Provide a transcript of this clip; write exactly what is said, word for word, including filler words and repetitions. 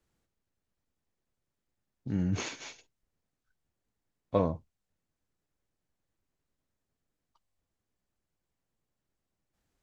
음, 어,